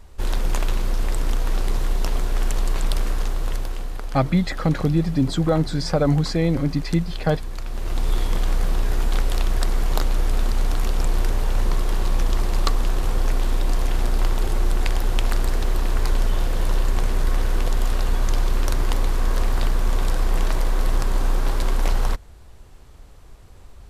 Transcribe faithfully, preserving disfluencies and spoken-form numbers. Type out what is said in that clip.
Abid kontrollierte den Zugang zu Saddam Hussein und die Tätigkeit